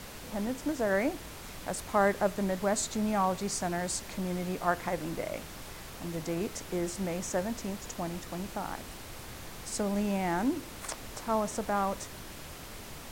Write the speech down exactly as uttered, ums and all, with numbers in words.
Independence, Missouri, as part of the Midwest Genealogy Center's Community Archiving Day. And the date is May seventeenth, twenty twenty-five. So Leanne, tell us about